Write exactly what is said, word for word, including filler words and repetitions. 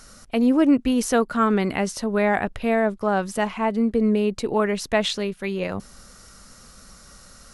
And you wouldn't be so common as to wear a pair of gloves that hadn't been made to order specially for you.